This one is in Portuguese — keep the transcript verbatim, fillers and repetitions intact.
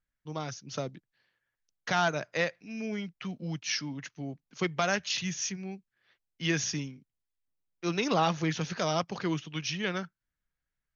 no máximo, sabe? Cara, é muito útil. Tipo, foi baratíssimo. E assim, eu nem lavo ele, só fica lá porque eu uso todo dia, né?